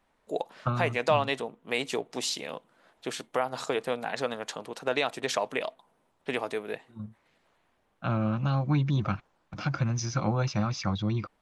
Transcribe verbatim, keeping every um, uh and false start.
过，他已经到了那种美酒不行，就是不让他喝酒他就难受那种程度，他的量绝对少不了。这句话对不对？嗯，呃，那未必吧，他可能只是偶尔想要小酌一口